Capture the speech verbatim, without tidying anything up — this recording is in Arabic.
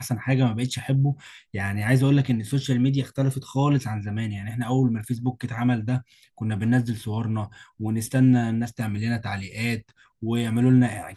احسن حاجه، ما بقتش احبه. يعني عايز اقول لك ان السوشيال ميديا اختلفت خالص عن زمان. يعني احنا اول ما الفيسبوك اتعمل ده كنا بننزل صورنا ونستنى الناس تعمل لنا تعليقات ويعملوا لنا